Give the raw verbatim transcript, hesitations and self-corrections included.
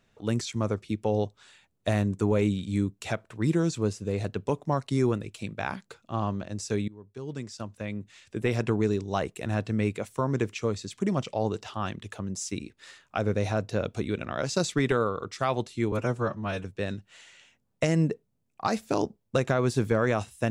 links from other people. And the way you kept readers was they had to bookmark you when they came back. Um, and so you were building something that they had to really like and had to make affirmative choices pretty much all the time to come and see. Either they had to put you in an R S S reader or travel to you, whatever it might have been. And I felt like I was a very authentic